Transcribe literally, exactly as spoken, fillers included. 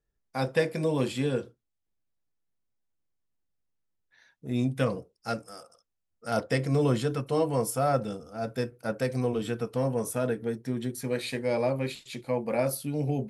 A tecnologia, então, a, a a tecnologia está tão avançada, a, te- a tecnologia está tão avançada que vai ter o dia que você vai chegar lá, vai esticar o braço e um robô